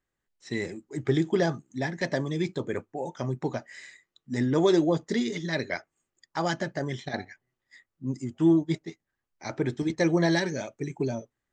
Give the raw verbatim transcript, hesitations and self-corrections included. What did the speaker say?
Sí, y películas largas también he visto, pero poca, muy poca. El Lobo de Wall Street es larga. Avatar también es larga. ¿Y tú viste? Ah, pero ¿tú viste alguna larga película?